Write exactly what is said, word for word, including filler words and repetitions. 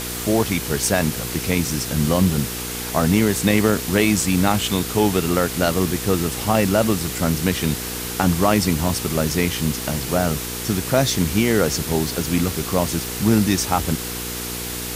forty percent of the cases in London. Our nearest neighbour raised the national COVID alert level because of high levels of transmission and rising hospitalisations as well. So the question here, I suppose, as we look across is, will this happen